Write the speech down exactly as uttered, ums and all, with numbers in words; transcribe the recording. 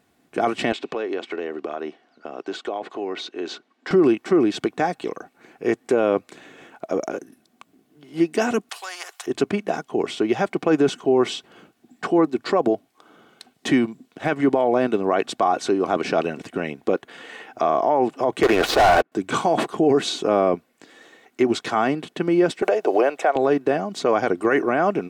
got a chance to play it yesterday, everybody. Uh, this golf course is truly, truly spectacular. It uh, uh, you got to play it. It's a Pete Dye course, so you have to play this course toward the trouble to have your ball land in the right spot so you'll have a shot in at the green. But uh, all all kidding aside, the golf course, uh, it was kind to me yesterday. The wind kind of laid down, so I had a great round and